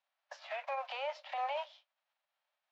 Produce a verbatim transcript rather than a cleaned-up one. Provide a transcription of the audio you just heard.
Süden gehst, finde ich.